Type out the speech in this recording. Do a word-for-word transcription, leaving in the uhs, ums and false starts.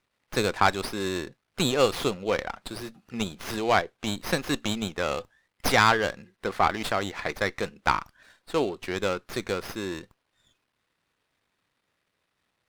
这个它就是第二顺位啦，就是你之外，比甚至比你的家人的法律效益还在更大，所以我觉得这个是